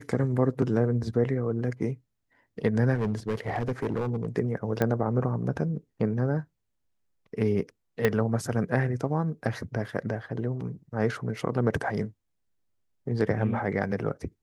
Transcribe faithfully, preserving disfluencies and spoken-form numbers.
الكلام برضو اللي أنا بالنسبة لي أقول لك إيه، إن أنا بالنسبة لي هدفي اللي هو من الدنيا أو اللي أنا بعمله عامة، إن أنا إيه، اللي هو مثلا أهلي طبعا أخ- ده أخ- ده أخليهم عايشهم إن شاء الله مرتاحين. دي أهم مم. حاجة يعني دلوقتي.